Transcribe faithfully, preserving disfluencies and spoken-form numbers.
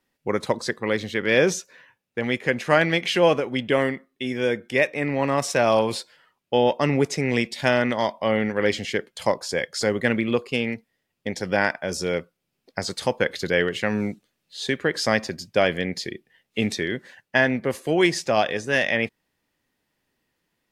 what a toxic relationship is, then we can try and make sure that we don't either get in one ourselves or unwittingly turn our own relationship toxic. So we're going to be looking into that as a as a topic today, which I'm super excited to dive into. into. And before we start, is there any